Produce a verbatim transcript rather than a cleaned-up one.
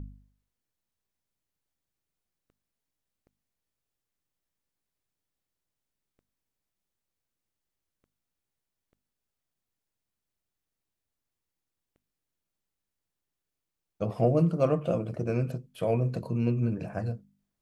طب هو انت جربت قبل كده ان انت تشعر انت تكون مدمن لحاجة؟